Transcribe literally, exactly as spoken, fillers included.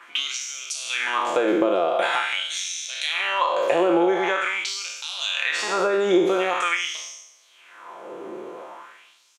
Tady vypadá. Tak jo, hele, mohl bych udělat room tour, ale ještě to tady není úplně hotový.